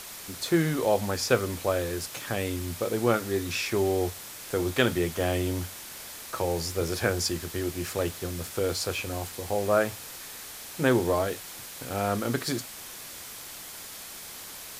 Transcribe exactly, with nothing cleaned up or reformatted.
Two of my seven players came, but they weren't really sure if there was going to be a game, because there's a tendency for people to be flaky on the first session after the holiday. And they were right. Um, and because it's